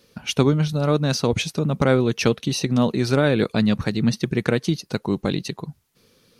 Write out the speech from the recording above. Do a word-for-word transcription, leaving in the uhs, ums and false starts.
Чтобы международное сообщество направило четкий сигнал Израилю о необходимости прекратить такую политику.